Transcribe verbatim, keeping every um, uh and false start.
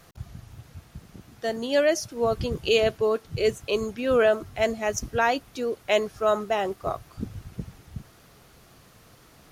The nearest working airport is in Buram and has flights to and from Bangkok.